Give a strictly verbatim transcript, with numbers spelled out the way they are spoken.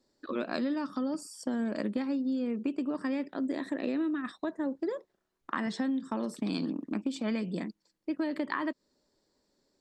قالوا لها خلاص ارجعي بيتك بقى، خليها تقضي اخر ايامها مع اخواتها وكده، علشان خلاص يعني مفيش علاج يعني. هي كانت قاعده